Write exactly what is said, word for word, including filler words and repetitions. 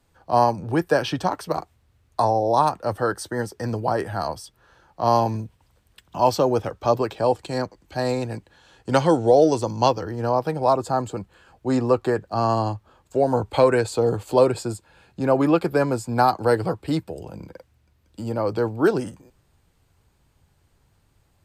Um, with that, she talks about a lot of her experience in the White House. Um, also with her public health campaign and, you know, her role as a mother. You know, I think a lot of times when we look at uh, former POTUS or FLOTUSes, you know, we look at them as not regular people. And, you know, they're really